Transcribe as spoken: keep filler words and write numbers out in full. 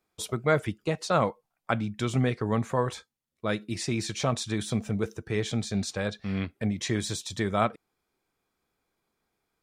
McMurphy gets out and he doesn't make a run for it. Like, he sees a chance to do something with the patients instead, mm. and he chooses to do that.